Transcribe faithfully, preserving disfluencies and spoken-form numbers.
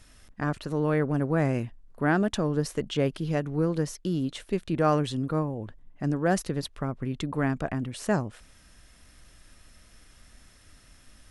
After the lawyer went away, Grandma told us that Jakey had willed us each fifty dollars in gold and the rest of his property to Grandpa and herself.